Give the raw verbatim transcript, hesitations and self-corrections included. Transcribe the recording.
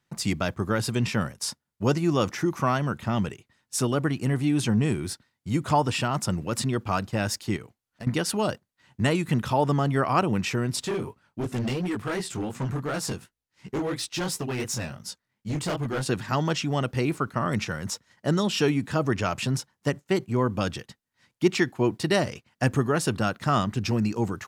Brought to you by Progressive Insurance. Whether you love true crime or comedy, celebrity interviews or news, you call the shots on what's in your podcast queue. And guess what? Now you can call them on your auto insurance too with the Name Your Price tool from Progressive. It works just the way it sounds. You tell Progressive how much you want to pay for car insurance, and they'll show you coverage options that fit your budget. Get your quote today at progressive dot com to join the over